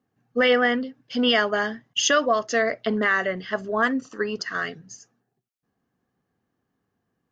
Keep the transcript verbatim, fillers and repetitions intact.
Leyland, Piniella, Showalter and Madden have won three times.